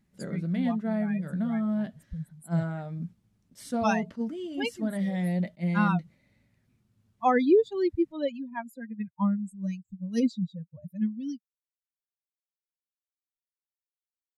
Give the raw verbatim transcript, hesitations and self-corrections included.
there was a man driving or not. Um, so but police went ahead and um, are usually people that you have sort of an arm's length relationship with, and a really